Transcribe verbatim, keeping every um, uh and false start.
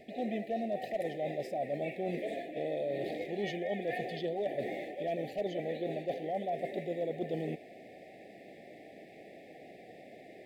يكون بإمكاننا نتخرج العملة صعبة، ما يكون خروج العملة في اتجاه واحد، يعني نخرجها من غير ما ندخل العملة. أعتقد هذا لابد من